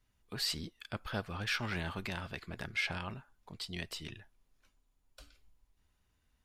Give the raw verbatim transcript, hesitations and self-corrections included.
Aussi, après avoir échangé un regard avec madame Charles, continua-t-il.